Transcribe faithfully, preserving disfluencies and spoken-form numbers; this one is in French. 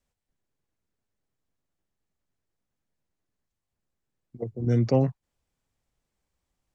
Dans combien de temps?